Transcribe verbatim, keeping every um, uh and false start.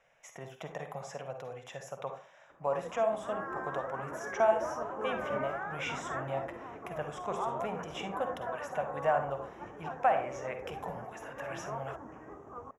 tutti e tre conservatori. C'è stato Boris Johnson, poco dopo Liz Truss e infine Rishi Sunak, che dallo scorso venticinque ottobre sta guidando il paese, che comunque sta attraversando una